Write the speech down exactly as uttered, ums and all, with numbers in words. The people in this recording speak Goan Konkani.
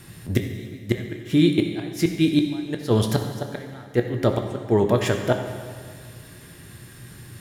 He A I C T E मान्य संस्था आसा काय ना तें तूं तपासून पळोवपाक शकता?